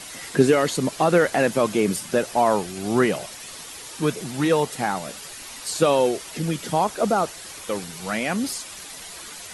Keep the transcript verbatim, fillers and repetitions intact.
because there are some other N F L games that are real, with real talent. So can we talk about the Rams?